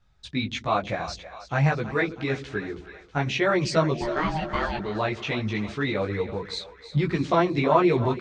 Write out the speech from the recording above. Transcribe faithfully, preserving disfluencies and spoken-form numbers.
Speech Podcast. I have a great gift for you. I'm sharing some of the life-changing free audiobooks. You can find the audiobook